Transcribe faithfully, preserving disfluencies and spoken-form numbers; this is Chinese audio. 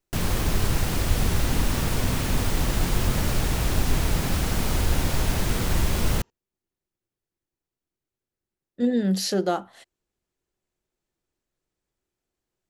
嗯，是的。